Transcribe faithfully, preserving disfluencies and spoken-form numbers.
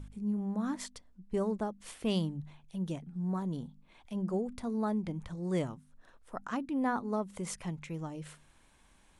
then you must build up fame and get money and go to London to live, for I do not love this country life.